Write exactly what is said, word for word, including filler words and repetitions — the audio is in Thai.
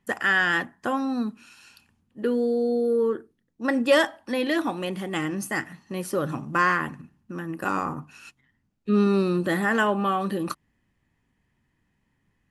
สะอาดต้องดูมันเยอะในเรื่องของ maintenance อะในส่วนของบ้านมันก็อืมแต่ถ้าเรามองถึง